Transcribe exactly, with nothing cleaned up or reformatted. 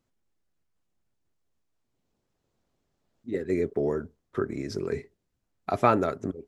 Yeah, they get bored pretty easily. I find that the most